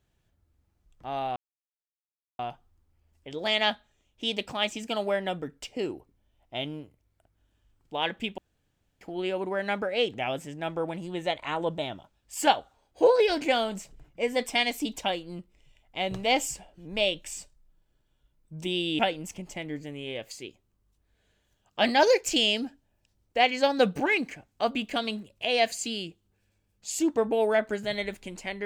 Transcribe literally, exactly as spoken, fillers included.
Uh, uh, Atlanta, he declines. He's going to wear number two. And a lot of people, Julio would wear number eight. That was his number when he was at Alabama. So, Julio Jones is a Tennessee Titan. And this makes the Titans contenders in the A F C. Another team that is on the brink of becoming A F C Super Bowl representative contender